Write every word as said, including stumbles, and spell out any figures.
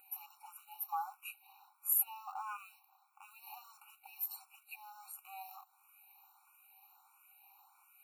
because it is March. So, um, I went ahead and put these two pictures in